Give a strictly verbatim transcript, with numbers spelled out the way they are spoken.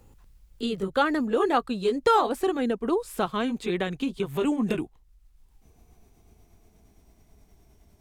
ఈ దుకాణంలో నాకు ఎంతో అవసరమైనప్పుడు సహాయం చేయడానికి ఎవ్వరూ ఉండరు.